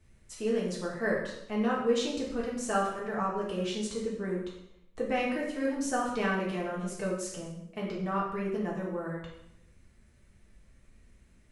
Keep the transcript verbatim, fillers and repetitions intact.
His feelings were hurt, and not wishing to put himself under obligations to the brute, the banker threw himself down again on his goatskin, and did not breathe another word.